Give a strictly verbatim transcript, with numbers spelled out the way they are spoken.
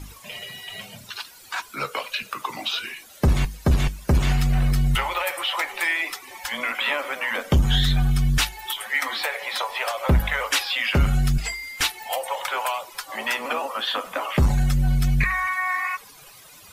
La partie peut commencer. Je voudrais vous souhaiter une bienvenue à tous. Celui ou celle qui sortira vainqueur d'ici jeu remportera une énorme somme d'argent.